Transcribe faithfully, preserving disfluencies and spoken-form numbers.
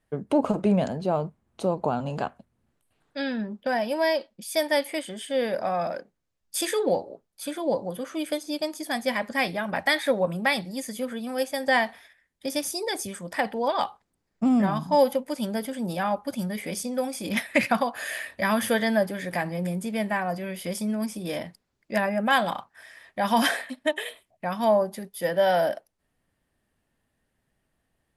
不可避免的就要做管理岗。嗯，对，因为现在确实是，呃，其实我其实我我做数据分析跟计算机还不太一样吧，但是我明白你的意思，就是因为现在这些新的技术太多了，然嗯，后就不停的就是你要不停的学新东西，然后然后说真的就是感觉年纪变大了，就是学新东西也越来越慢了，然后然后就觉得。